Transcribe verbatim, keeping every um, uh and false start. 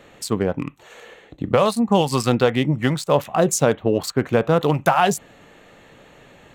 zu werden. Die Börsenkurse sind dagegen jüngst auf Allzeithochs geklettert und da ist